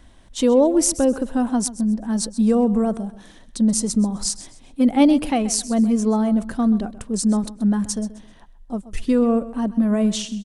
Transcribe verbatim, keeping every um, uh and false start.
She always spoke of her husband as "your brother" to Missus Moss, in any case when his line of conduct was not a matter of pure admiration.